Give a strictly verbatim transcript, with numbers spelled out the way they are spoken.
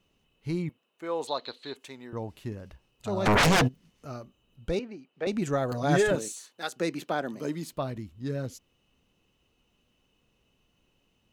he feels like a fifteen-year-old kid. So, like, uh, I had uh, Baby Baby Driver last yes. week. That's Baby Spider-Man. Baby Spidey, yes.